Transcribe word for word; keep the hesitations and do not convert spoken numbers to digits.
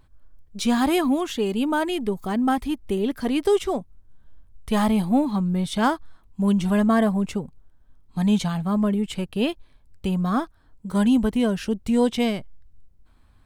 જ્યારે હું શેરીમાંની દુકાનમાંથી તેલ ખરીદું છું ત્યારે હું હંમેશાં મૂંઝવણમાં રહું છું. મને જાણવા મળ્યું છે કે તેમાં ઘણી બધી અશુદ્ધિઓ છે.